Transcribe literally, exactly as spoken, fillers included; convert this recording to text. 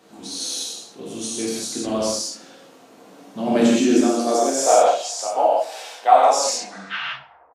os, todos os textos que nós normalmente utilizamos nas mensagens, tá bom? Gálatas cinco.